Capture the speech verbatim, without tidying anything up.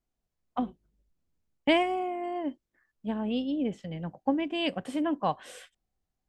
あ、ええ、いや、いい、いいですね。なんかコメディ、私なんか、